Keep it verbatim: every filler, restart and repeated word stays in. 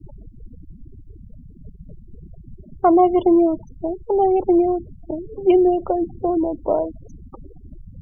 Она вернется, она вернется, ледяное кольцо на пальце.